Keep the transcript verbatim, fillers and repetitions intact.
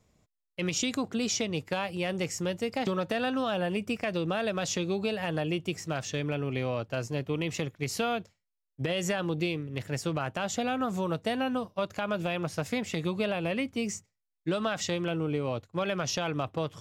הם השיקו כלי שנקרא ינדקס מטריקה, שהוא נותן לנו אנליטיקה דומה למה שגוגל אנליטיקס מאפשרים לנו לראות. אז נתונים של כניסות, באיזה עמודים נכנסו באתר שלנו, והוא נותן לנו עוד כמה דברים נוספים שגוגל אנליטיקס לא מאפשרים לנו לראות, כמו למשל מפות